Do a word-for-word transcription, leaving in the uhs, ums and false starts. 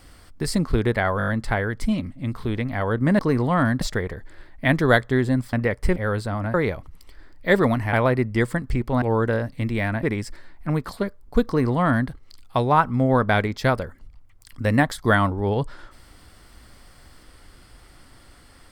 This included our entire team, including our admittedly learned administrator and directors in activity Arizona area. Everyone highlighted different people in Florida, Indiana cities, and we cl- quickly learned a lot more about each other. The next ground rule